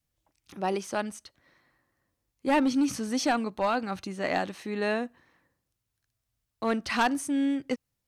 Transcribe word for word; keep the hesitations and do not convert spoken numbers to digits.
weil ich sonst ja mich nicht so sicher und geborgen auf dieser Erde fühle. Und tanzen ist